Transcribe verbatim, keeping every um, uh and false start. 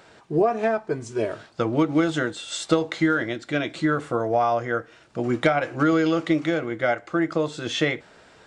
What happens there? The Wood Wizard's still curing. It's going to cure for a while here, but we've got it really looking good. We've got it pretty close to the shape.